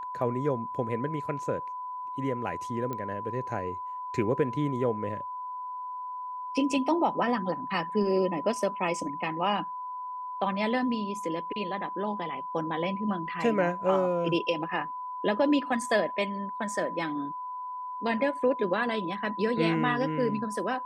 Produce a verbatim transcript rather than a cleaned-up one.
เขานิยมผมเห็นมันมีคอนเสิร์ต อี ดี เอ็ม หลายทีแล้วเหมือนกันนะประเทศไทยถือว่าเป็นที่นิยมไหมฮะจริงๆต้องบอกว่าหลังๆค่ะคือหน่อยก็เซอร์ไพรส์เหมือนกันว่าตอนนี้เริ่มมีศิลปินระดับโลกหลายๆคนมาเล่นที่เมืองไทยใช่ไหมเออ อี ดี เอ็ม อะค่ะแล้วก็มีคอนเสิร์ตเป็นคอนเสิร์ตอย่าง Wonderfruit หรือว่าอะไรอย่างเงี้ยครับเยอะแยะมากก็คือมีความรู้สึกว่า